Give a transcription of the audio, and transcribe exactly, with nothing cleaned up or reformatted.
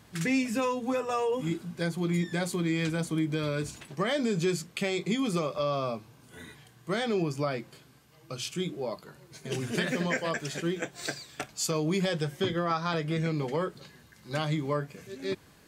Bezo Willow. He, that's what he. That's what he is. That's what he does. Brandon just came. He was a. Uh, Brandon was like a streetwalker, and we picked him up off the street. So we had to figure out how to get him to work. Now he working.